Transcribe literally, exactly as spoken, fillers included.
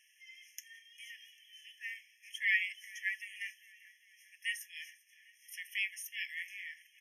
Try it. Try doing it with this one. It's our favorite spot right here.